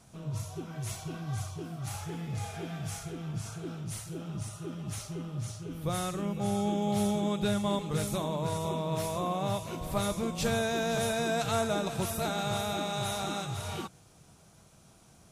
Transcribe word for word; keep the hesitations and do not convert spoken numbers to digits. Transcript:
فرمود امام رضا فبكى علی الحسین